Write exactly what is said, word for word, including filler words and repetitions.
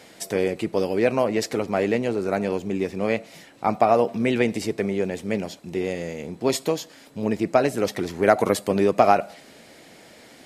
este equipo de gobierno, y es que los madrileños desde el año dos mil diecinueve han pagado mil veintisiete millones menos de impuestos municipales de los que les hubiera correspondido pagar